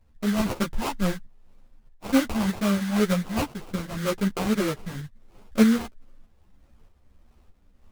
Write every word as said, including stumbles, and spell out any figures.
And as for Papa, sometimes I am more than conscious of I'm looking idle of him, and yet